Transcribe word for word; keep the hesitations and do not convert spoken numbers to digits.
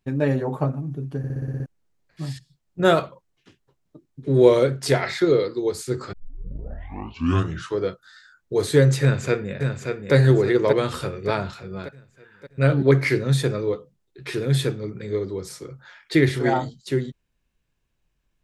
那也有可能，对对对，嗯。那我假设洛斯可就像你说的，我虽然签了三年，签了三年，但是我这个老板很烂很烂，那我只能选择洛，只能选择那个洛斯，这个是不是对啊，就